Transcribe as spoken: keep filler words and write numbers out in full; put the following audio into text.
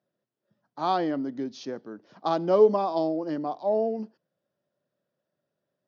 I am the good shepherd. I know my own, and my own